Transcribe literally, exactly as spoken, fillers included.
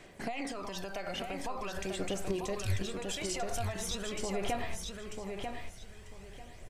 chęcią też do tego, żeby w ogóle w czymś uczestniczyć, żeby przyjść i obcować z żywym człowiekiem, z żywym człowiekiem.